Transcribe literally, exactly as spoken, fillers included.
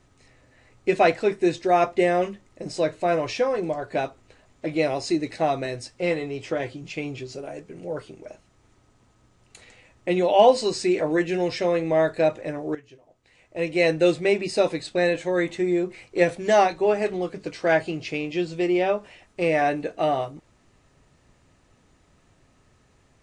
If I click this drop down and select Final Showing Markup, again, I'll see the comments and any tracking changes that I had been working with. And you'll also see Original Showing Markup and Original. And again, those may be self-explanatory to you. If not, go ahead and look at the Tracking Changes video and um,